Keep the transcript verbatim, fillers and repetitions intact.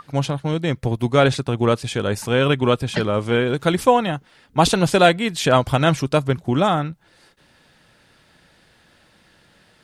כמו שאנחנו יודעים, פורטוגל יש את רגולציה שלה, ישראל רגולציה שלה, וקליפורניה. מה שאני מנסה להגיד, שהמחנה המשותף בין כולן,